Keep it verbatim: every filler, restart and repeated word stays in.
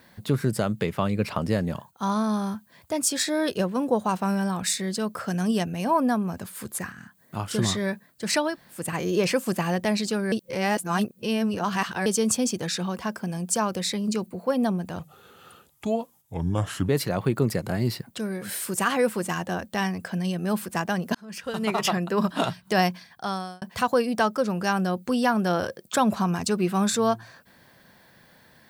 就是咱北方一个常见鸟啊。但其实也问过华方圆老师，就可能也没有那么的复杂啊，是吗？就是就稍微复杂，也是复杂的，但是就是还夜间迁徙的时候，它可能叫的声音就不会那么的多。哦，那识别起来会更简单一些。就是复杂还是复杂的，但可能也没有复杂到你刚刚说的那个程度。对，呃，他会遇到各种各样的不一样的状况嘛，就比方说，